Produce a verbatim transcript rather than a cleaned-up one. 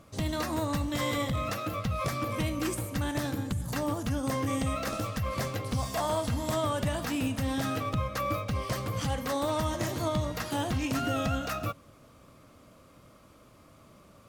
نامه بنویس من از خودمه تا آهو دویدم پروانه ها پریدم